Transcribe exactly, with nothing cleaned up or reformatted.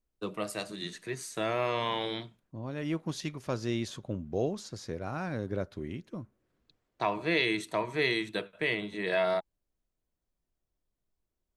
do processo de inscrição. Olha, e eu consigo fazer isso com bolsa, será? É gratuito? Talvez, talvez, depende.